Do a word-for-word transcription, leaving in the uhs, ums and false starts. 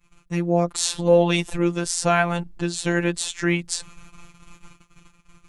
They walked slowly through the silent, deserted streets.